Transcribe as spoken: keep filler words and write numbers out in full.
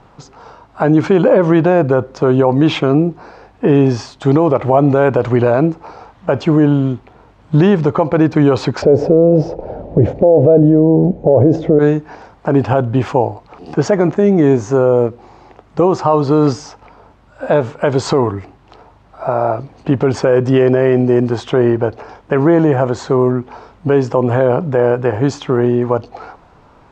and you feel every day that uh, your mission is to know that one day that will end, but you will leave the company to your successors with more value, more history than it had before. The second thing is uh, those houses have, have a soul. Uh, people say D N A in the industry, but they really have a soul based on her, their, their history, what,